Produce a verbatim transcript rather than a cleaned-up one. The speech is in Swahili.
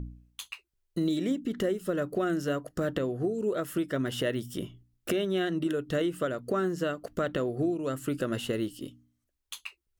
Ni lipi taifa la kwanza kupata uhuru Afrika Mashariki? Kenya ndilo taifa la kwanza kupata uhuru Afrika Mashariki.